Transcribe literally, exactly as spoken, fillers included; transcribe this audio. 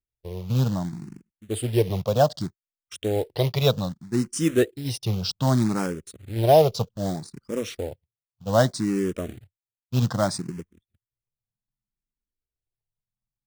в мирном досудебном порядке, что конкретно дойти до истины, что не нравится. Не нравится полностью, хорошо. Давайте там перекрасили, допустим.